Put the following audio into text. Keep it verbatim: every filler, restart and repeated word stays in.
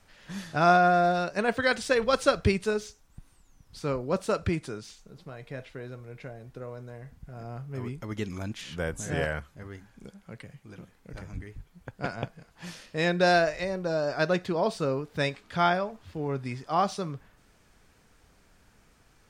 Uh, and I forgot to say, what's up, pizzas? So, what's up, pizzas? That's my catchphrase I'm going to try and throw in there. Uh, maybe. Are we, are we getting lunch? That's, uh, yeah. Are we okay. a little okay. hungry? Uh-uh. And, uh, and uh, I'd like to also thank Kyle for the awesome